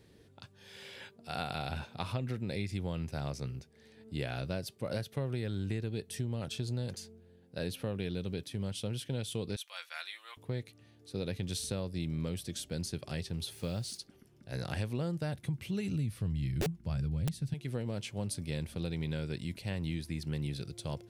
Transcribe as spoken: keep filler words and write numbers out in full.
uh, one hundred eighty-one thousand. Yeah, that's that's probably a little bit too much, isn't it? That is probably a little bit too much. So I'm just going to sort this by value real quick so that I can just sell the most expensive items first. And I have learned that completely from you, by the way. So thank you very much once again for letting me know that you can use these menus at the top